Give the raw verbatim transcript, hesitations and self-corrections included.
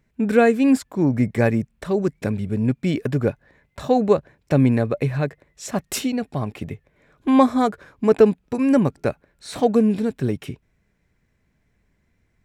Driving ꯁ꯭ꯀꯨꯜꯒꯤ ꯒꯥꯔꯤ ꯊꯧꯕ ꯇꯝꯕꯤꯕ ꯅꯨꯄꯤ ꯑꯗꯨꯒ ꯊꯧꯕ ꯇꯝꯃꯤꯟꯅꯕ ꯑꯩꯍꯥꯛ ꯁꯥꯊꯤꯅ ꯄꯥꯝꯈꯤꯗꯦ ꯫ ꯃꯍꯥꯛ ꯃꯇꯝ ꯄꯨꯝꯅꯃꯛꯇ ꯁꯥꯎꯒꯟꯗꯨꯅꯇ ꯂꯩꯈꯤ ꯫